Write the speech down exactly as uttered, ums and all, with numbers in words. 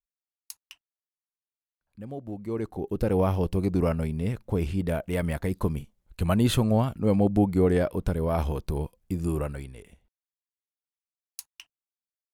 Nĩ mũmbunge ũrĩkũ ũtarĩ wahotwo gĩthurano-inĩ kwa ihinda rĩa mĩaka ikũmi? Kimani Ichung'wa nĩwe mũmbunge ũrĩa ũtarĩ wahotwo ithurano-inĩ.